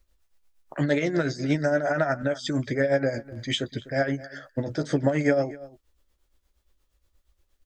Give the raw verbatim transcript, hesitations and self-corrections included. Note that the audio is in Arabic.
كنا جايين نازلين، انا انا عن نفسي قمت جاي قالع التيشيرت بتاعي ونطيت في الميه.